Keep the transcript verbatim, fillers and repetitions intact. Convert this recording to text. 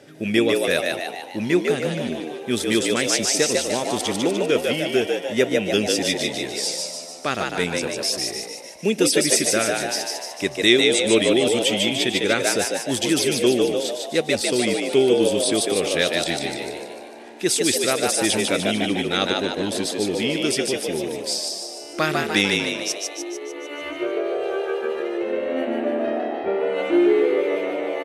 o meu afeto, o meu carinho e os meus mais sinceros votos de longa vida e abundância de dias. Parabéns a você. Muitas felicidades. Que Deus glorioso te encha de graça os dias vindouros e abençoe todos os seus projetos de vida. Que sua estrada seja um caminho iluminado por luzes coloridas e por flores. Parabéns.